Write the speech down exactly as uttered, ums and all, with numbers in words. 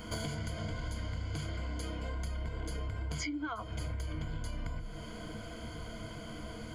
青浩。